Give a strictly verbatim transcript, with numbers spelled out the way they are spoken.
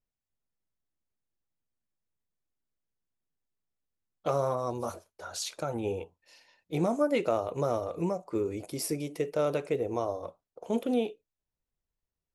ああ、まあ、確かに、今までが、まあ、うまくいきすぎてただけで、まあ、本当に